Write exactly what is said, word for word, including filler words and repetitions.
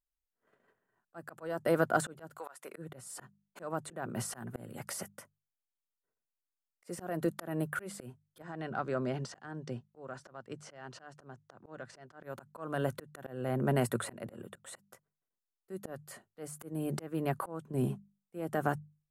Vaikka pojat eivät asu jatkuvasti yhdessä, he ovat sydämessään veljekset. Sisaren tyttäreni Chrissy ja hänen aviomiehensä Andy uurastavat itseään säästämättä voidakseen tarjota kolmelle tyttärelleen menestyksen edellytykset. Tytöt Destiny, Devin ja Courtney tietävät,